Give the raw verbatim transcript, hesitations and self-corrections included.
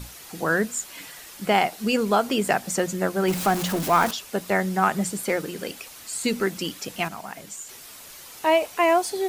words, that we love these episodes and they're really fun to watch, but they're not necessarily like super deep to analyze. I, I also